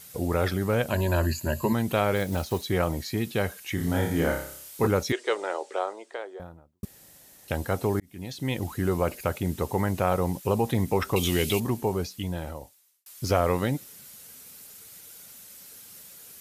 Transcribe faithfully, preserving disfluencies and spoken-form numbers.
Urážlivé a nenávistné komentáre na sociálnych sieťach či v médiách. Podľa cirkevného právnika Jána Ten katolík nesmie uchyľovať k takýmto komentárom, lebo tým poškodzuje dobrú povesť iného. Zároveň